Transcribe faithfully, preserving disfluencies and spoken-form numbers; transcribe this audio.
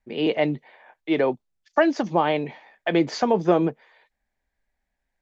me. And, you know, friends of mine, I mean, some of them